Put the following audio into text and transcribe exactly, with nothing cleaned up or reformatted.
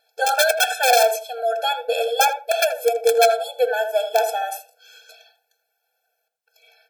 دامن بخر است که مردن به علت به از زندگانی به مذلت است.